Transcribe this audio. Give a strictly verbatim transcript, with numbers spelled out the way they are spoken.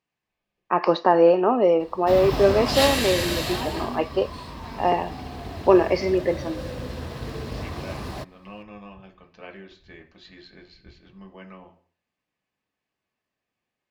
a costa de, ¿no? De como hay progreso, me beneficio, no, hay que, ah, bueno, ese es mi pensamiento. Sí, claro, entiendo. No, no, no, al contrario, este, pues sí, es, es, es es muy bueno